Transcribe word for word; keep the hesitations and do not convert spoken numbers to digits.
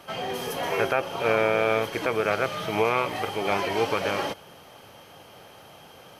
Tetap eh, kita berharap semua berpegang teguh pada